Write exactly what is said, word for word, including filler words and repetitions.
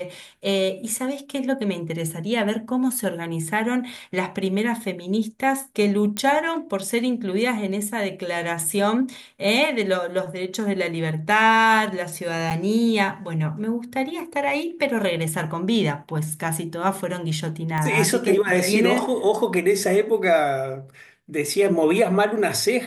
Eh, ¿y sabes qué es lo que me interesaría ver cómo se organizaron las primeras feministas que lucharon por ser incluidas en esa declaración, eh, de lo- los derechos de la libertad, la ciudadanía? Bueno, me gustaría estar ahí, pero regresar con vida, pues casi todas fueron Sí, guillotinadas. Así eso te que iba a me decir, viene. ojo, ojo que en esa época decías, movías mal una ceja